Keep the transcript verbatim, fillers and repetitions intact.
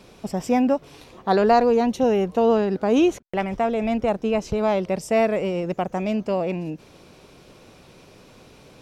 haciendo a lo largo y ancho de todo el país. Lamentablemente Artigas lleva el tercer eh, departamento en